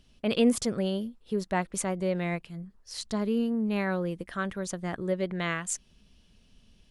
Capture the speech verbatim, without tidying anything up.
And instantly, he was back beside the American, studying narrowly the contours of that livid mask.